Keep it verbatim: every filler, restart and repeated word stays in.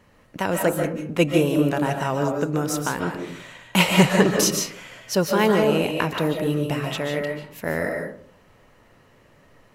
That was like the, the game that I thought was the most fun. And so finally, after being badgered for